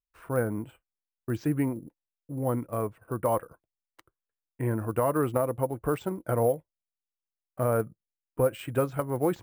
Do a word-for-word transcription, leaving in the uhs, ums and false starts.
friend receiving one of her daughter. And her daughter is not a public person at all, uh, but she does have a voicemail.